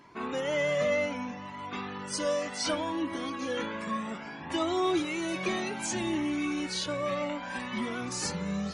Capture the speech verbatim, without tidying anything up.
美，最終的一個都已經知錯，讓時